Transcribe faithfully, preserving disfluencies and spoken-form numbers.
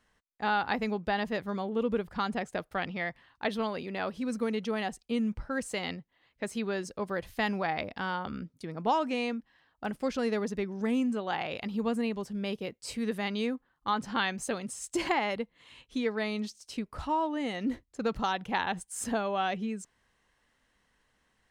uh, I think will benefit from a little bit of context up front here. I just want to let you know he was going to join us in person because he was over at Fenway um, doing a ball game. Unfortunately, there was a big rain delay and he wasn't able to make it to the venue on time. So instead, he arranged to call in to the podcast. So uh, he's